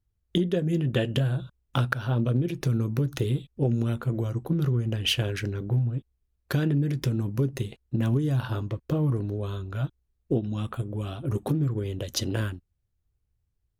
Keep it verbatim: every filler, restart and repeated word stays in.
Idi Amin Dada akahamba Milton Obote omu mwaka gwa rukumi rwenda nshanju na gumwe kandi Milton Obote nawe yahamba Paulo Muwanga omu mwaka gwa rukumi rwenda kinaana.